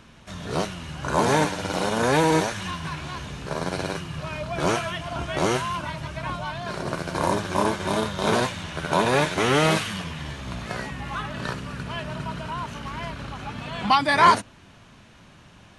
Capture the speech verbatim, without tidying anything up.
Bandeiraço!